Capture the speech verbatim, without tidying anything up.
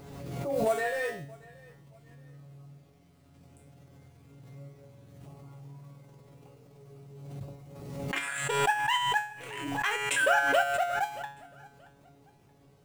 Tu Valerei.